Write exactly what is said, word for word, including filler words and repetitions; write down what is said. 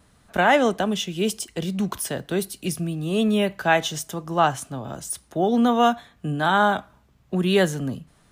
правило, там еще есть редукция, то есть изменение качества гласного с полного на урезанный.